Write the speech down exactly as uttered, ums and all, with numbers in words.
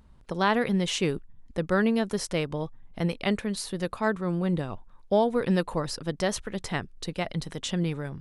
The ladder in the chute, the burning of the stable, and the entrance through the card-room window, all were in the course of a desperate attempt to get into the chimney room.